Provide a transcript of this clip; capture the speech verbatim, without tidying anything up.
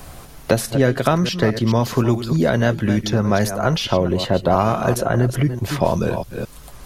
Das Diagramm stellt die Morphologie einer Blüte meist anschaulicher dar als eine Blütenformel.